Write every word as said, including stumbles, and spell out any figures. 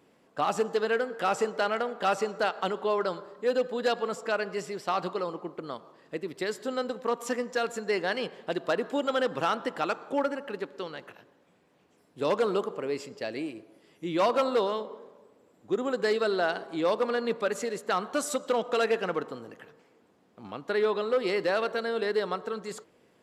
కాసింత వినడం, కాసింత అనడం, కాసింత అనుకోవడం ఏదో పూజా పునస్కారం చేసి సాధకులు అనుకుంటున్నాం. అయితే ఇవి చేస్తున్నందుకు ప్రోత్సహించాల్సిందే కానీ అది పరిపూర్ణమైన భ్రాంతి కలగకూడదని ఇక్కడ చెప్తూ ఉన్నాయి. ఇక్కడ యోగంలోకి ప్రవేశించాలి. ఈ యోగంలో గురువుల దయ వల్ల ఈ యోగములన్నీ పరిశీలిస్తే అంతఃసూత్రం ఒక్కలాగే కనబడుతుందని. ఇక్కడ మంత్రయోగంలో ఏ దేవతనో లేదే మంత్రం తీసుకు